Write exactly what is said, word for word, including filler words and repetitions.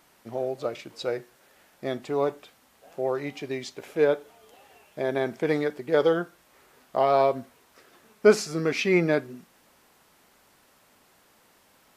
holes, I should say, into it for each of these to fit, and then fitting it together. Um, this is a machine that